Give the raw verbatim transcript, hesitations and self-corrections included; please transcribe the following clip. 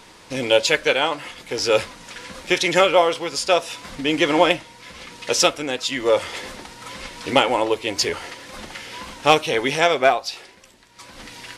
And uh, check that out, because uh, fifteen hundred dollars worth of stuff being given away, that's something that you, uh, you might want to look into. Okay, we have about